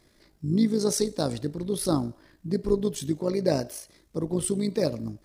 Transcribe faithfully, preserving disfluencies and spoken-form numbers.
níveis aceitáveis de produção de produtos de qualidade para o consumo interno